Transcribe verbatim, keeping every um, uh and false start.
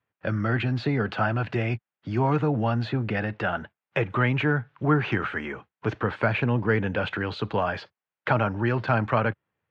Emergency or time of day, you're the ones who get it done. At Grainger, we're here for you with professional-grade industrial supplies. Count on real-time product